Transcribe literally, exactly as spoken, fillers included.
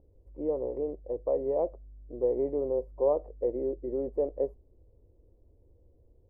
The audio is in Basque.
Ion egin epaileak begirunezkoak iruditzen ez